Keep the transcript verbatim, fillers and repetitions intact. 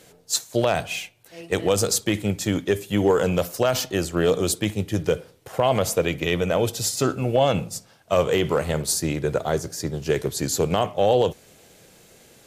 It's flesh. Amen. It wasn't speaking to if you were in the flesh, Israel. It was speaking to the promise that he gave, and that was to certain ones of Abraham's seed and to Isaac's seed and Jacob's seed. So not all of